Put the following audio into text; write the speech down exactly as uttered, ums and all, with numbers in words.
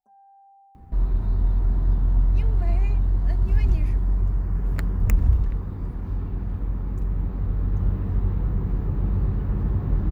因为，呃，因为你是。